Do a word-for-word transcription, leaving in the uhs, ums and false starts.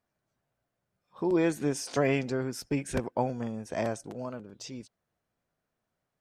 "Who is this stranger who speaks of omens?" asked one of the chiefs.